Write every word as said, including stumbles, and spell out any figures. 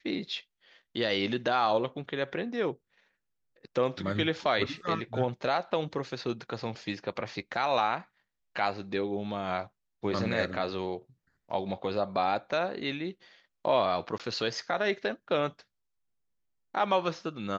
Fit. E aí ele dá aula com o que ele aprendeu. Tanto que o Mas que não ele faz? foi Ele nada, né? contrata um professor de educação física para ficar lá, caso dê alguma Uma coisa, né? merda. Caso alguma coisa bata, ele, ó, o professor é esse cara aí que tá no canto. Ah, mas você tudo não.